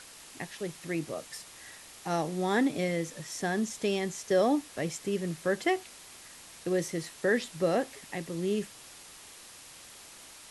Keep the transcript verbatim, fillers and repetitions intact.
actually three books. Uh, one is A Sun Stands Still by Steven Furtick. It was his first book, I believe,